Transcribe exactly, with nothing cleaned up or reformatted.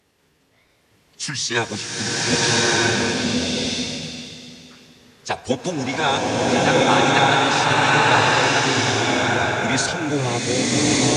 출세하고 싶은. 자, 보통 우리가 가장 많이 당하는 시험이 우리 성공하고